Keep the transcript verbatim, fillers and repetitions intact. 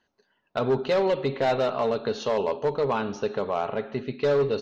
Aboqueu la picada a la cassola poc abans d'acabar, rectifiqueu de